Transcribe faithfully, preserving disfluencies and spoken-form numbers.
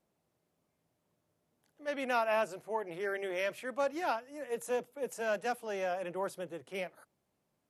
Maybe not as important here in New Hampshire, but yeah, it's a it's a definitely a, an endorsement that can't hurt.